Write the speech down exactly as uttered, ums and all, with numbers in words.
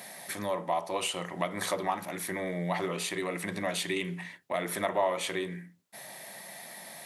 ألفين وأربعتاشر، وبعدين خدوا معانا في ألفين وواحد وعشرين و2022 و2024.